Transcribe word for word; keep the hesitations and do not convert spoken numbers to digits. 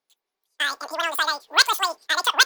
Uh, and he went on to say they recklessly, uh, they took